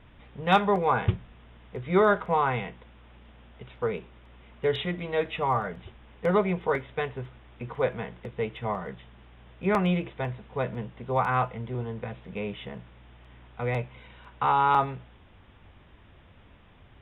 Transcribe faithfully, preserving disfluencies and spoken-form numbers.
Number one, if you're a client, it's free. There should be no charge. They're looking for expensive equipment if they charge. You don't need expensive equipment to go out and do an investigation. Okay? Um,